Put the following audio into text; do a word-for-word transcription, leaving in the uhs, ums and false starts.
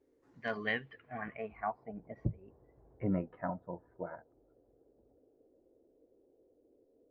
The lived on a housing estate in a council flat.